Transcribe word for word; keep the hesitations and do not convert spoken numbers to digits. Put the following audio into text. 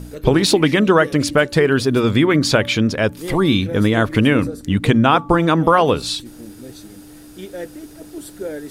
Police will begin directing spectators into the viewing sections at three in the afternoon. You cannot bring umbrellas.